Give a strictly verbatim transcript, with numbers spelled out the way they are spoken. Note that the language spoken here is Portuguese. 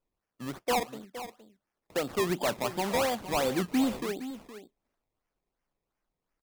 do Sporting. Portanto, seis e quatro passam dez, vai é difícil.